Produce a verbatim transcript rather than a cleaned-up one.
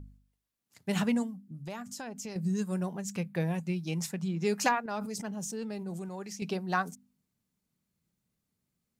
Men har vi nogle værktøjer til at vide, hvornår man skal gøre det, Jens? Fordi det er jo klart nok, hvis man har siddet med Novo Nordisk igennem lang tid,